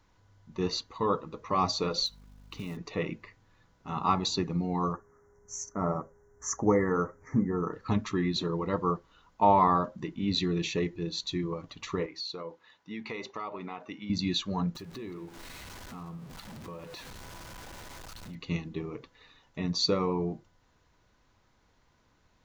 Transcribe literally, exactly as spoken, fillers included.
this part of the process can take. Uh, obviously, the more uh, square your countries or whatever are, the easier the shape is to uh, to trace. So the U K is probably not the easiest one to do, um, but you can do it. And so